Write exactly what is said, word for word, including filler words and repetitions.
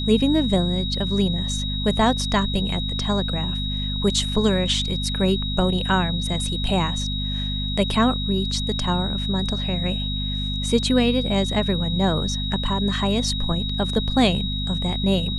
Leaving the village of Linus without stopping at the telegraph, which flourished its great bony arms as he passed, the Count reached the Tower of Montelhere, situated, as everyone knows, upon the highest point of the plain of that name.